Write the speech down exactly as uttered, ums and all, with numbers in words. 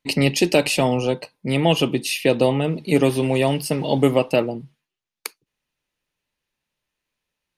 Człowiek nie czyta książek, nie może być świadomym i rozumującym obywatelem